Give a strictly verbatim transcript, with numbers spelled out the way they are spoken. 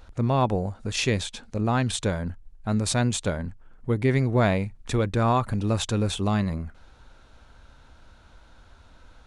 The marble, the schist, the limestone, and the sandstone were giving way to a dark and lustreless lining.